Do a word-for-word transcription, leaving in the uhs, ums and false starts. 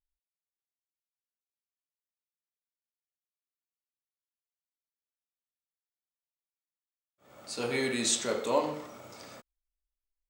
So here it is strapped on.